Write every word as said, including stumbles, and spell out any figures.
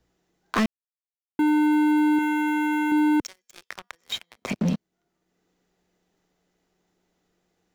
I decomposition technique.